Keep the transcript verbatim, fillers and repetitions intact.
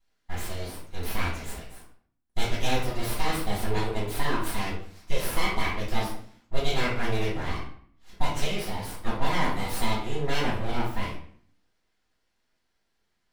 Pharisees and Sadducees. They began to discuss this among themselves, saying, "He said that because we did not bring any bread." But Jesus, aware of this, said, "You men of little faith."